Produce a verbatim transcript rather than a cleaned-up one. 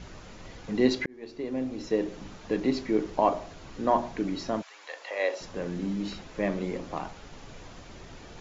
In this previous statement, he said the dispute ought not to be something that tears the Lee family apart.